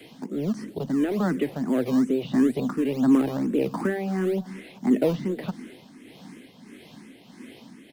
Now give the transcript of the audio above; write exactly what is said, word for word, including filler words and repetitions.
with a number of different organizations, including the Monterey Bay Aquarium and Ocean Co-